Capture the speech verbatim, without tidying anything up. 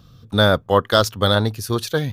اپنا pod cost بنانے کی سوچ رہے ہیں؟